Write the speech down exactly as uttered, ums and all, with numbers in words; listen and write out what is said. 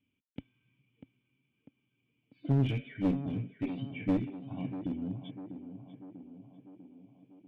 Saint-Jacques-Huet, situé à de Montaut.